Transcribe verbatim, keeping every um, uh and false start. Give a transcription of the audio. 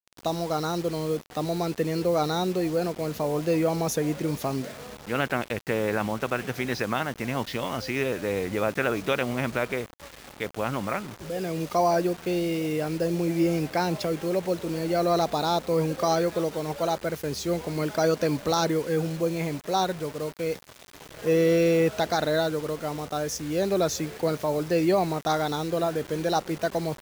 Estamos ganando, nos estamos manteniendo ganando y bueno, con el favor de Dios vamos a seguir triunfando. Jonathan, este, la monta para este fin de semana, ¿tienes opción así de, de llevarte la victoria en un ejemplar que, que puedas nombrarlo? Bueno, es un caballo que anda muy bien en cancha. Hoy tuve la oportunidad de llevarlo al aparato. Es un caballo que lo conozco a la perfección, como el caballo templario. Es un buen ejemplar. Yo creo que eh, esta carrera yo creo que vamos a estar decidiéndola. Así con el favor de Dios vamos a estar ganándola. Depende de la pista como